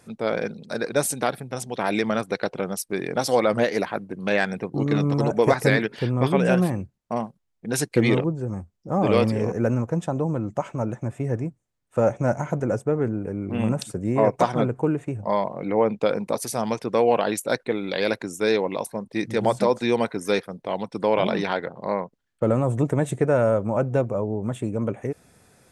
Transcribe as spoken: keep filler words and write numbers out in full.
انت ناس، انت عارف، انت ناس متعلمه، ناس دكاتره، ناس ب... ناس علماء الى حد ما، يعني انت بتقول كده انت كله ما ك- بحث كان علمي. كان موجود فخلاص يعني في... زمان. اه الناس كان الكبيره موجود زمان اه دلوقتي. يعني اه لان ما كانش عندهم الطحنه اللي احنا فيها دي. فاحنا احد الاسباب ال- امم المنافسه دي هي اه الطحنه اللي طحنة. الكل فيها. اه اللي هو انت انت اساسا عمال تدور عايز تاكل عيالك ازاي، ولا اصلا ت- ت- تقضي بالظبط. يومك ازاي، فانت عمال تدور على اه اي حاجه. اه فلو انا فضلت ماشي كده مؤدب او ماشي جنب الحيط